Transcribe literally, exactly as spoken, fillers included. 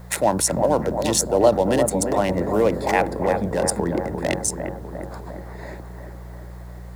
perform some more, but just the level of minutes he's playing has really capped what he does for you in fantasy.